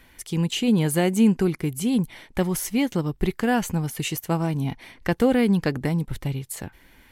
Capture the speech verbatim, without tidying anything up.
мучения за один только день того светлого, прекрасного существования, которое никогда не повторится.